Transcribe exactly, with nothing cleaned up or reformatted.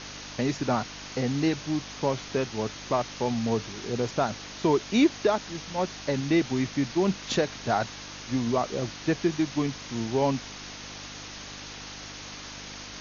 Can you see that? Enable trusted what platform module. You understand? So if that is not enabled, if you don't check that, you are definitely going to run